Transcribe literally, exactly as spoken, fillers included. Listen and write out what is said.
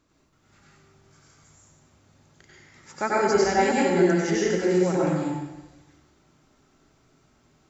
В какой стране принадлежит Калифорния?